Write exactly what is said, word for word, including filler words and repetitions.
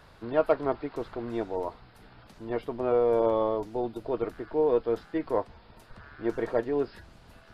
У меня так на пиковском не было. У меня, чтобы был декодер пико, это с пико, мне приходилось